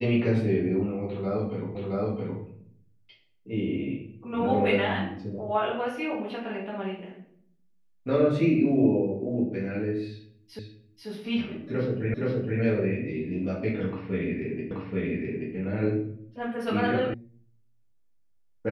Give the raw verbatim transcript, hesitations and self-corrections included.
polémicas de, de uno u otro lado, pero otro lado, pero eh, ¿No la hubo verdad, penal se- o algo así o mucha tarjeta amarilla? no, no, sí, hubo, hubo penales. Eso es fijo. Eh, creo que, pri- creo que primero de, de, de Mbappé creo que fue de, de, creo que fue de, de penal. Empezó Y creo ganando que